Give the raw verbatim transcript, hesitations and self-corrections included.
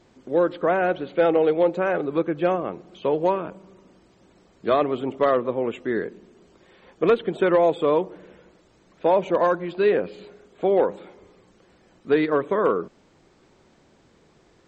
The word scribes is found only one time in the book of John. So what? John was inspired of the Holy Spirit. But let's consider also, Foster argues this. Fourth, the or third,